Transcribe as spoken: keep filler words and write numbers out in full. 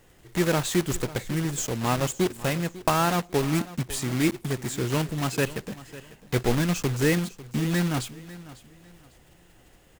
Η επίδρασή του στο παιχνίδι της ομάδας του θα είναι πάρα πολύ υψηλή για τη σεζόν που μας έρχεται. Επομένως ο James είναι ένας